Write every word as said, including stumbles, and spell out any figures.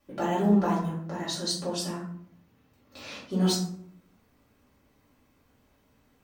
preparar un baño para su esposa y nos